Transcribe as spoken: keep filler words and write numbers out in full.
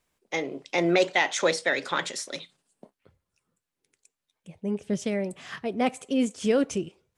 and, and make that choice very consciously. Yeah, thanks for sharing. All right, next is Jyoti.